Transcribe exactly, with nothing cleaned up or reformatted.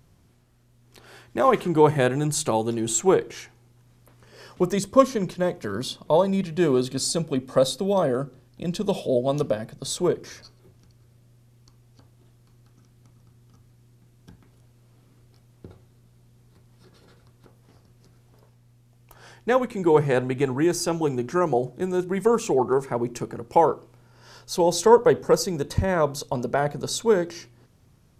Now I can go ahead and install the new switch. With these push-in connectors, all I need to do is just simply press the wire into the hole on the back of the switch. Now we can go ahead and begin reassembling the Dremel in the reverse order of how we took it apart. So I'll start by pressing the tabs on the back of the switch